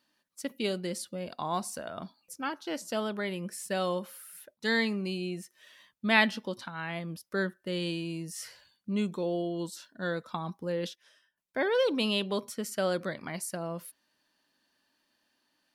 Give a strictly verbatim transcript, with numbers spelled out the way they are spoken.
to feel this way also. It's not just celebrating self during these magical times, birthdays, new goals are accomplished, but really being able to celebrate myself